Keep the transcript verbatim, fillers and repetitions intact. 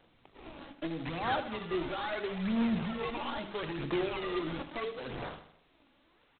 And God would desire to use you and I for His glory and His purpose.